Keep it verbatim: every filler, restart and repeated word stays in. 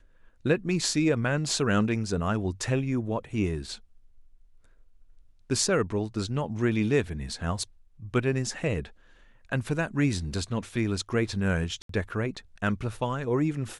Let me see a man's surroundings and I will tell you what he is. The cerebral does not really live in his house, but in his head, and for that reason does not feel as great an urge to decorate, amplify, or even